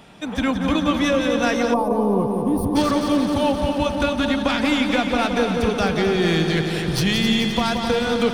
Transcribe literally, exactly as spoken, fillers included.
Entre o Bruno Viana e o Aru, escuro com o corpo botando de barriga pra dentro da rede, de empatando.